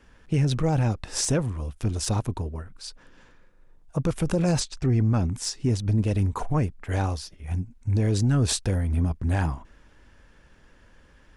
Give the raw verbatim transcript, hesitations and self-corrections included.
He has brought out several philosophical works, but for the last three months he has been getting quite drowsy, and there is no stirring him up now.